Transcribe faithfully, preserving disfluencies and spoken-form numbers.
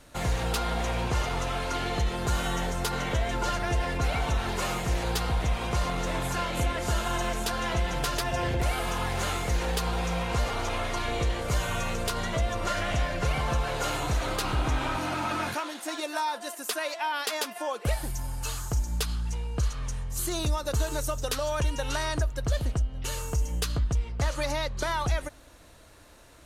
Just to say I am forgiven, seeing all the goodness of the Lord in the land of the living. Every head bow, every